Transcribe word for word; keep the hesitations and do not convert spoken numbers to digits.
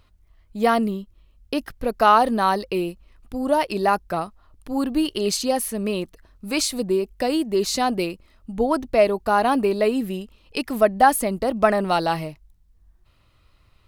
ਯਾਨੀ ਇੱਕ ਪ੍ਰਕਾਰ ਨਾਲ ਇਹ ਪੂਰਾ ਇਲਾਕਾ ਪੂਰਬੀ ਏਸ਼ੀਆ ਸਮੇਤ ਵਿਸ਼ਵ ਦੇ ਕਈ ਦੇਸ਼ਾਂ ਦੇ ਬੌਧ ਪੈਰੋਕਾਰਾਂ ਦੇ ਲਈ ਵੀ ਇੱਕ ਵੱਡਾ ਸੈਂਟਰ ਬਣਨ ਵਾਲਾ ਹੈ।